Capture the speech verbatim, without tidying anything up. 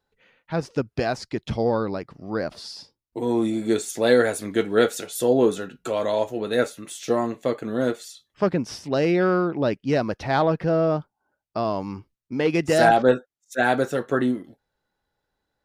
has the best guitar like riffs. Oh, you go Slayer has some good riffs. Their solos are god awful, but they have some strong fucking riffs. Fucking Slayer, like yeah, Metallica, um, Megadeth, Sabbath. Sabbath are pretty